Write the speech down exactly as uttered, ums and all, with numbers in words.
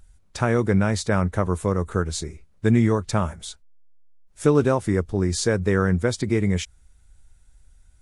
Tioga Nice down cover photo courtesy, The New York Times. Philadelphia police said they are investigating a sh-